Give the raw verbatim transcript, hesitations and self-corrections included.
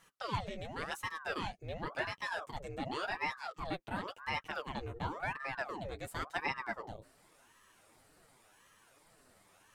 ಇಲ್ಲಿ ನಿಮಗೆ ಸೇರುತ್ತವೆ. ನಿಮ್ಮ ಬಳಕೆ ಯಂತ್ರದಿಂದ ನೇರವೇ ಎಲೆಕ್ಟ್ರಾನಿಕ್ ದಾಖಲೆಗಳನ್ನು ಡೌನ್ಲೋಡ್ ಮಾಡಲು ನಿಮಗೆ ಸಾಧ್ಯವಾಗಬಹುದು.